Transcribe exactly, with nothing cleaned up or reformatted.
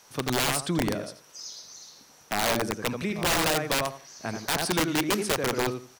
for the last two years. Payal is a complete wildlife buff and absolutely inseparable